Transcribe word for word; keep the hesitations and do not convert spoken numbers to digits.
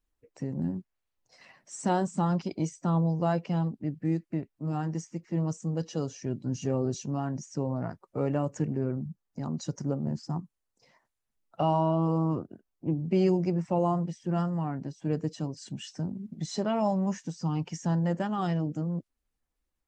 Ettiğini. Sen sanki İstanbul'dayken bir büyük bir mühendislik firmasında çalışıyordun jeoloji mühendisi olarak. Öyle hatırlıyorum. Yanlış hatırlamıyorsam. Aa, bir yıl gibi falan bir süren vardı. Sürede çalışmıştın. Bir şeyler olmuştu sanki. Sen neden ayrıldın?